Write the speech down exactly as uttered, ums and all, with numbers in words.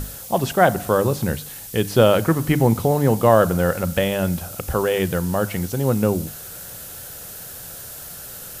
I'll describe it for our listeners. It's uh, a group of people in colonial garb, and they're in a band, a parade, they're marching. Does anyone know